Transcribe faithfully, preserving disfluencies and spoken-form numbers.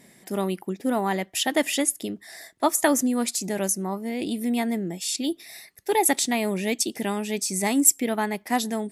literaturą i kulturą, ale przede wszystkim powstał z miłości do rozmowy i wymiany myśli, które zaczynają żyć i krążyć, zainspirowane każdą